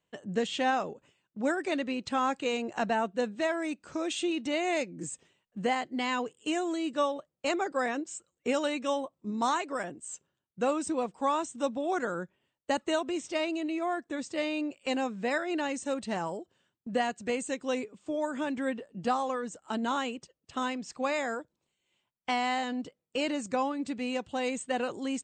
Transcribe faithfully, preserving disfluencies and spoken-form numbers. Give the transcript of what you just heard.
the show. We're going to be talking about the very cushy digs that now illegal immigrants, illegal migrants, those who have crossed the border, that they'll be staying in New York. They're staying in a very nice hotel that's basically four hundred dollars a night, Times Square. And it is going to be a place that at least